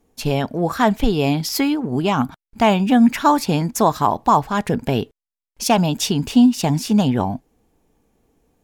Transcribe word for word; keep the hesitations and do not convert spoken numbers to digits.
前武汉肺炎虽无恙，但仍超前做好爆发准备。下面请听详细内容。